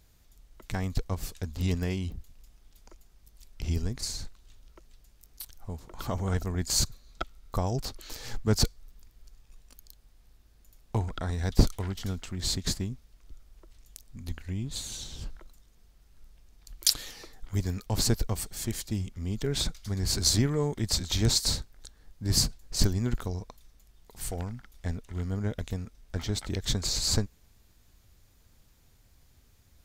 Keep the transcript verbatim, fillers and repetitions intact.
kind of a D N A helix, however it's called. But oh, I had original three hundred sixty degrees with an offset of fifty meters. When it's zero, it's just this cylindrical form, and remember, I can adjust the action center